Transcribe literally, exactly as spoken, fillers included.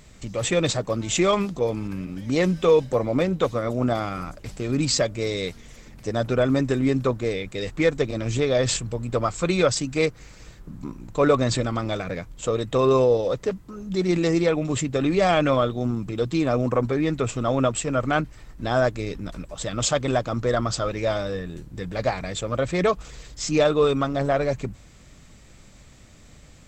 situación, esa condición, con viento por momentos, con alguna este, brisa que, que naturalmente el viento que, que despierte, que nos llega, es un poquito más frío, así que colóquense una manga larga, sobre todo, este, les diría algún busito liviano, algún pilotín, algún rompeviento, es una buena opción, Hernán, nada que, no, o sea, no saquen la campera más abrigada del, del placar, a eso me refiero, sí algo de mangas largas que